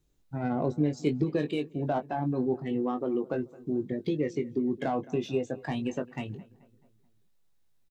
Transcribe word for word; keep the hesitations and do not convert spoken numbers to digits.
हाँ, उसमें सिद्धू करके एक फूड आता है, हम लोग वो खाएंगे, वहाँ का लोकल फूड है, ठीक है, सिद्धू ट्राउट फिश ये सब खाएंगे, सब खाएंगे।